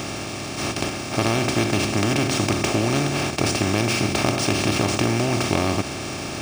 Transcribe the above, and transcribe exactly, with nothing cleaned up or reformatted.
Daran bin ich müde zu betonen, dass die Menschen tatsächlich auf dem Mond waren.